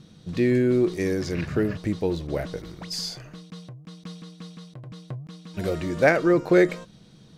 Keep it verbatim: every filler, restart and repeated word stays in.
do is improve people's weapons. I'm gonna go do that real quick.